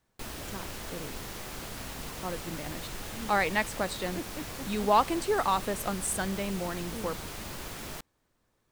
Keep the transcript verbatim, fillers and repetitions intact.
Thought it'd been banished. All right, next question. You walk into your office on Sunday morning before